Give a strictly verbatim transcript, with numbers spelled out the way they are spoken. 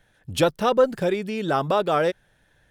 જથ્થાબંધ ખરીદી લાંબા ગાળે